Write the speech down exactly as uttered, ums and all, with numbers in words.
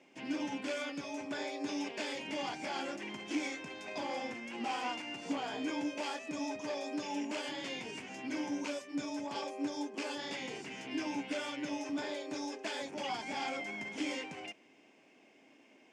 New girl, new man, new things, boy, I gotta get on my grind. New watch, new clothes, new rings, new whip, new house, new brains. New girl, new man, new things, boy, I gotta get